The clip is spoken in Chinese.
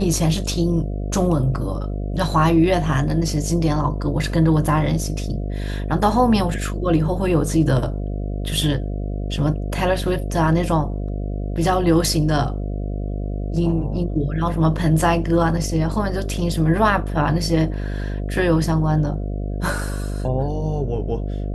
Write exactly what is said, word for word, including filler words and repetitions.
以前是听中文歌，那华语乐坛的那些经典老歌，我是跟着我家人一起听。然后到后面我是出国了以后，会有自己的就是什么 Taylor Swift 啊那种比较流行的英英国，然后什么盆栽歌啊那些，后面就听什么 rap 啊那些追游相关的。哦，我我